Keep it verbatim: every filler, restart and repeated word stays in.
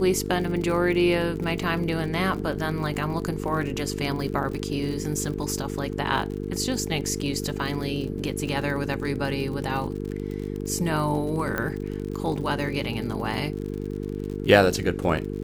We spend a majority of my time doing that, but then like I'm looking forward to just family barbecues and simple stuff like that. It's just an excuse to finally get together with everybody without snow or cold weather getting in the way. Yeah, that's a good point.